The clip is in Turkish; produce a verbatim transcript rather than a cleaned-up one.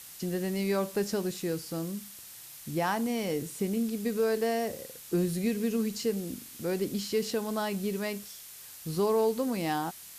Şimdi de New York'ta çalışıyorsun. Yani senin gibi böyle özgür bir ruh için böyle iş yaşamına girmek zor oldu mu ya?